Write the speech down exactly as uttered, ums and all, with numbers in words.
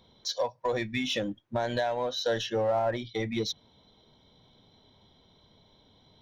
of prohibition, mandamos cerciorari habeas